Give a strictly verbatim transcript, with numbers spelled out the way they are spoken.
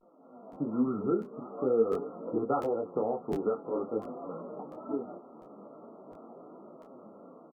Si vous le voulez, puisque les bars et restaurants sont ouverts sur le plateau.